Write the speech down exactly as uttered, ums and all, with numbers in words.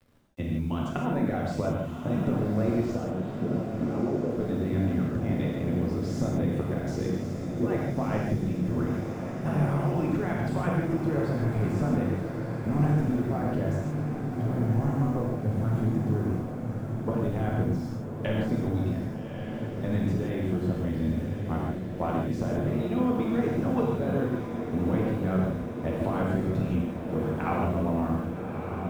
in months. I don't think I've slept. I think the latest I was I woke up in a damn near panic, and it was a Sunday, for God's sake, like five fifty-three. Oh, holy crap, it's five fifty-three. I was like, okay, Sunday. I don't have to do the podcast. I'm like, why am I up at five fifty-three? But it happens every single weekend. And then today, for some reason, my body decided, hey, you know what would be great? You know what's better than waking up at five fifteen without an alarm?